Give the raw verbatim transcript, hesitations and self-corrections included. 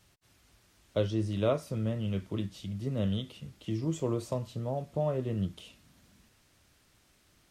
À Gézila se mène une politique dynamique qui joue sur le sentiment panhellénique.